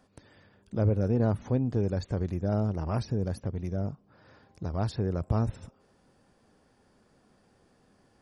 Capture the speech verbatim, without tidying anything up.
La verdadera fuente de la estabilidad, la base de la estabilidad, la base de la paz,